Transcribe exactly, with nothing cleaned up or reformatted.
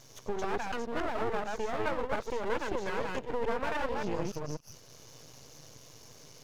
escolars, col·laboració amb l'educació nacional i programa religiosos.